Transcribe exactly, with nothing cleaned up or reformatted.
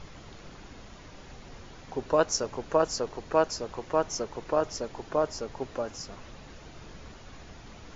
Купаться, купаться, купаться, купаться, купаться, купаться, купаться.